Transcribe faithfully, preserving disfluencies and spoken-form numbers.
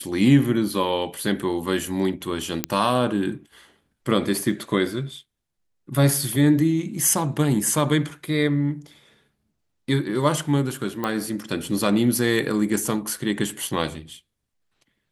livres, ou, por exemplo, eu vejo muito a jantar, eh, pronto, esse tipo de coisas. Vai-se vendo e, e sabe bem, sabe bem porque é, eu, eu acho que uma das coisas mais importantes nos animes é a ligação que se cria com os personagens.